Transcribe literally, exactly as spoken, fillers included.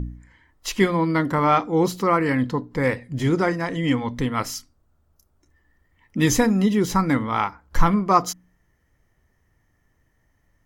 地球の温暖化はオーストラリアにとって重大な意味を持っています。にせんにじゅうさんねんは干ばつ、